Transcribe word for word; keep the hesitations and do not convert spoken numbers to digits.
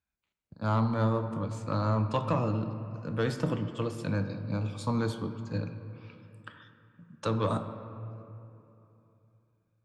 يا عم يا رب، بس انا متوقع ال- باريس تاخد البطولة السنة دي، يعني الحصان الاسود بتاعي. طب